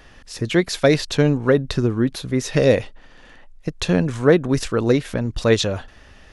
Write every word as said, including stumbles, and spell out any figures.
Cedric's face turned red to the roots of his hair. It turned red with relief and pleasure.